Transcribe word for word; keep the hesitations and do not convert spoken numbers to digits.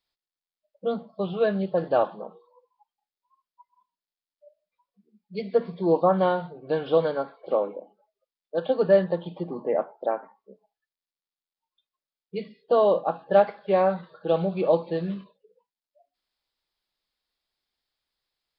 którą stworzyłem nie tak dawno. Jest zatytułowana Zwężone nastroje. Dlaczego dałem taki tytuł tej abstrakcji? Jest to abstrakcja, która mówi o tym,